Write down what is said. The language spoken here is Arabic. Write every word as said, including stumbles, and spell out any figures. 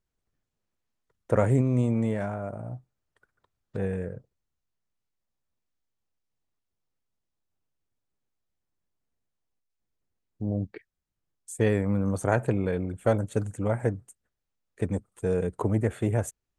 تراهني اني آه، آه، ممكن. بس هي من المسرحيات اللي اللي فعلا شدت الواحد. كانت آه، الكوميديا فيها